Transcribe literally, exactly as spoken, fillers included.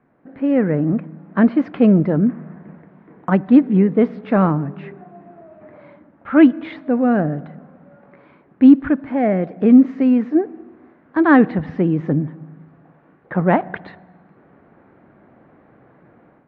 appearing and his kingdom, I give you this charge. Preach the word. Be prepared in season and out of season. Correct?